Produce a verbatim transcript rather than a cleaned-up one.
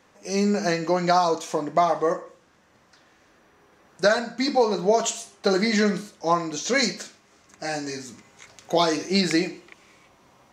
in and going out from the barber. Then people that watch television on the street, and it's quite easy,